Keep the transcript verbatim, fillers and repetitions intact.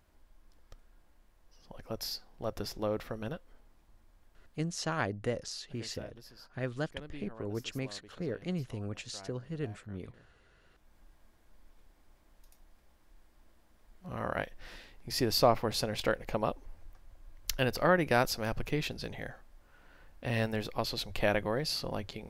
So like, let's let this load for a minute. Inside this, he said, I have left a paper which makes clear anything which is still hidden from you. All right. You can see the Software Center starting to come up. And it's already got some applications in here. And there's also some categories. So like you can